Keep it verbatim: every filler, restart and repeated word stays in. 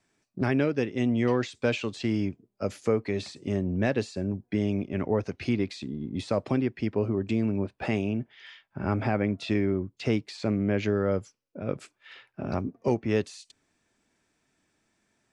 Now, I know that in your specialty of focus in medicine, being in orthopedics, you saw plenty of people who were dealing with pain, um, having to take some measure of, of um, opiates.